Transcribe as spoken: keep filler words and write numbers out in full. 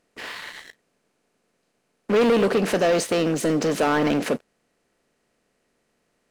really looking for those things and designing for